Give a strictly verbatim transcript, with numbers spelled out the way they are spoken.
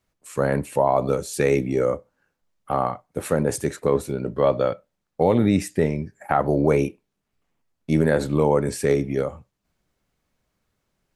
friend, father, savior, uh, the friend that sticks closer than the brother. All of these things have a weight, even as Lord and Savior.